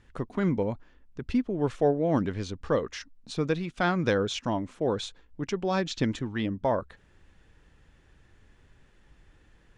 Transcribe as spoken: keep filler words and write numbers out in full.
Coquimbo, the people were forewarned of his approach, so that he found there a strong force, which obliged him to re-embark.